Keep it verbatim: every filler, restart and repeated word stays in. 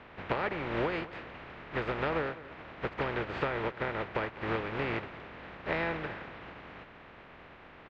Body weight is another that's going to decide what kind of bike you really need. And